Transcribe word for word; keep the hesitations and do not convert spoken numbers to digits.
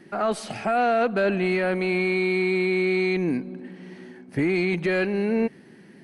أصحاب اليمين في جنة